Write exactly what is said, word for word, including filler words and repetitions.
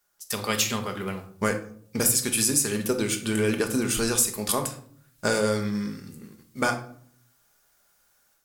T'es encore étudiant, quoi, globalement. Ouais, bah, c'est ce que tu disais, c'est la liberté de, de la liberté de choisir ses contraintes. Euh, bah,